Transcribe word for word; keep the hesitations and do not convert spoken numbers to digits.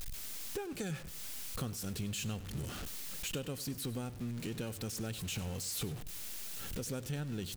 Danke. Konstantin schnaubt nur. Statt auf sie zu warten, geht er auf das Leichenschauhaus zu. Das Laternenlicht